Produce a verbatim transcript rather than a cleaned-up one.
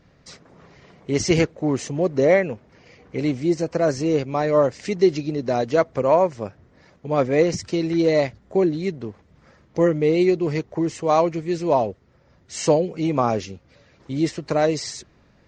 Esse recurso moderno, ele visa trazer maior fidedignidade à prova, uma vez que ele é colhido por meio do recurso audiovisual, som e imagem. E isso traz